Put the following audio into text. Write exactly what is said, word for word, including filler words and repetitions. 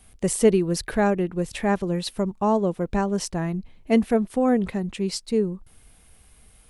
The city was crowded with travelers from all over Palestine and from foreign countries too.